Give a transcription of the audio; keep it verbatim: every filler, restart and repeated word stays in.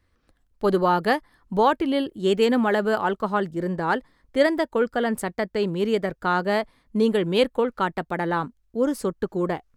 பொதுவாக, பாட்டிலில் ஏதேனும் அளவு ஆல்கஹால் இருந்தால், திறந்த கொள்கலன் சட்டத்தை மீறியதற்காக நீங்கள் மேற்கோள் காட்டப்படலாம், ஒரு சொட்டு கூட.